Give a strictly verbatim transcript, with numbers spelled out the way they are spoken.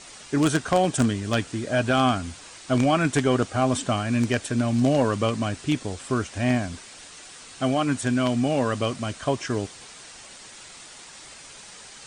It was a call to me like the Adhan. I wanted to go to Palestine and get to know more about my people firsthand. I wanted to know more about my cultural